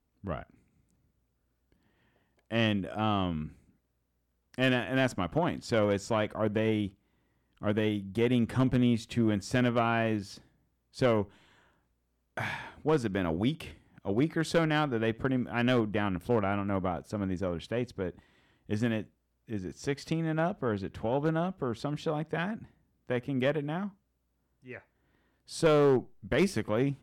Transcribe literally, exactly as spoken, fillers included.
Right. And um, and and that's my point. So it's like, are they are they getting companies to incentivize? So, what has it been, a week, a week or so now that they pretty? I know down in Florida, I don't know about some of these other states, but isn't it? Is it sixteen and up, or is it twelve and up, or some shit like that? They can get it now. Yeah. So basically,